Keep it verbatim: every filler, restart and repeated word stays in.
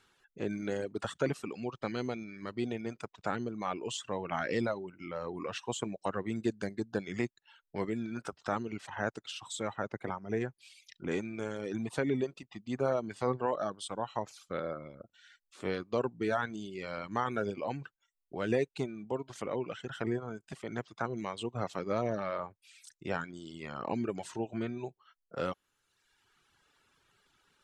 إن بتختلف الأمور تماما ما بين إن أنت بتتعامل مع الأسرة والعائلة وال- والأشخاص المقربين جدا جدا إليك، وما بين إن أنت بتتعامل في حياتك الشخصية وحياتك العملية. لأن المثال اللي أنت بتديه ده مثال رائع بصراحة في في ضرب يعني معنى للأمر. ولكن برضه في الأول والأخير خلينا نتفق إنها بتتعامل مع زوجها، فده يعني أمر مفروغ منه.